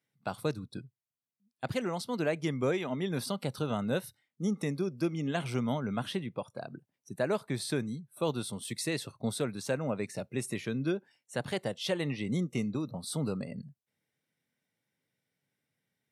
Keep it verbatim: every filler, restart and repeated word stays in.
parfois douteux. Après le lancement de la Game Boy en mille neuf cent quatre-vingt-neuf, Nintendo domine largement le marché du portable. C'est alors que Sony, fort de son succès sur console de salon avec sa PlayStation deux, s'apprête à challenger Nintendo dans son domaine.